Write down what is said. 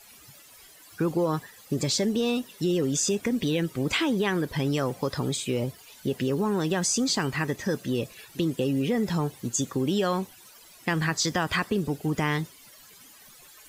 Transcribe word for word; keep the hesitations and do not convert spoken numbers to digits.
如果你的身边也有一些跟别人不太一样的朋友或同学，也别忘了要欣赏他的特别，并给予认同以及鼓励哦，让他知道他并不孤单。